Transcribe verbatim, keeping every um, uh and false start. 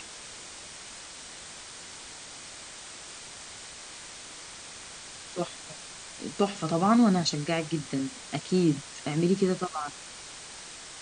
تحفة، تحفة طبعًا وأنا هاشجّعِك جدًا، أكيد، اعملي كده طبعًا.